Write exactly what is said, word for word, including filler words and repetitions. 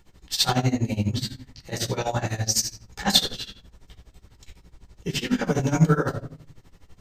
sign-in names as well as passwords. If you have a number of